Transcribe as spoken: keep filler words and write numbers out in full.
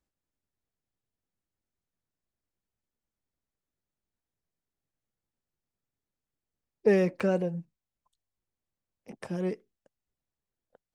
É, cara, cara,